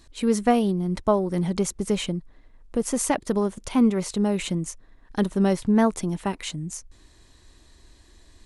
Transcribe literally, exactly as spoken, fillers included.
She was vain and bold in her disposition, but susceptible of the tenderest emotions and of the most melting affections.